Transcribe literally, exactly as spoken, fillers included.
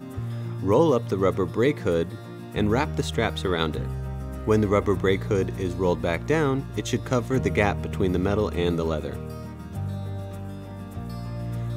Roll up the rubber brake hood and wrap the straps around it. When the rubber brake hood is rolled back down, it should cover the gap between the metal and the leather.